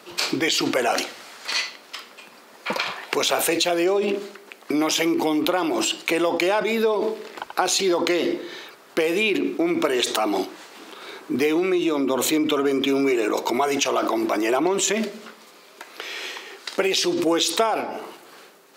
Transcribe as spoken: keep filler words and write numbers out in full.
de superávit. Pues a fecha de hoy nos encontramos que lo que ha habido ha sido que pedir un préstamo de un millón doscientos veintiún mil euros, como ha dicho la compañera Monse, presupuestar